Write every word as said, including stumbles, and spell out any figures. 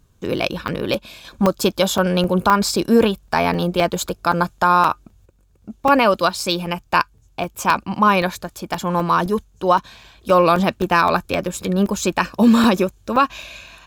yli ihan yli. Mutta sitten jos on niin kun tanssiyrittäjä, niin tietysti kannattaa paneutua siihen, että että sä mainostat sitä sun omaa juttua, jolloin se pitää olla tietysti niin kuin sitä omaa juttua.